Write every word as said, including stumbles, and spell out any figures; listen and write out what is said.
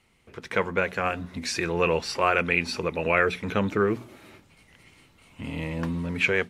Put the cover back on. You can see the little slide I made so that my wires can come through. And let me show you.